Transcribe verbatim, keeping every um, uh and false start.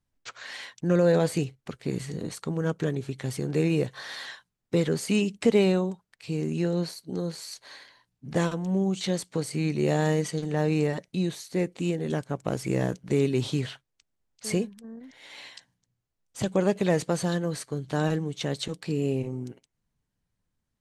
No lo veo así, porque es, es como una planificación de vida, pero sí creo que Dios nos da muchas posibilidades en la vida y usted tiene la capacidad de elegir, ¿sí? Ujú. ¿Se acuerda que la vez pasada nos contaba el muchacho que,